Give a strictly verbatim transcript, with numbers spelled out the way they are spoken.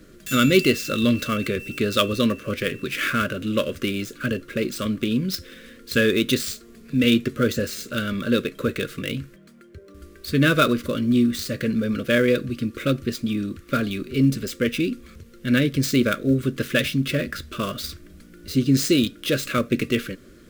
And I made this a long time ago because I was on a project which had a lot of these added plates on beams, so it just made the process um, a little bit quicker for me. So now that we've got a new second moment of area, we can plug this new value into the spreadsheet, and now you can see that all the deflection checks pass. So you can see just how big a difference